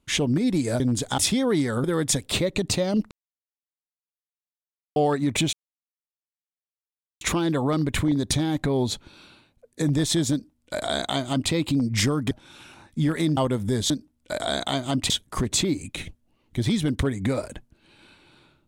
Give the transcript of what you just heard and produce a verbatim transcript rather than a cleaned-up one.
social media interior, whether it's a kick attempt or you're just trying to run between the tackles, and this isn't, I, I'm taking Jurgen, you're in out of this, I, I'm t- critique, because he's been pretty good.